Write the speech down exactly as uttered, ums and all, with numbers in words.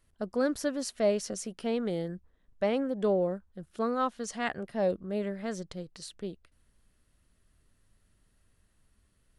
A glimpse of his face as he came in, banged the door, and flung off his hat and coat made her hesitate to speak.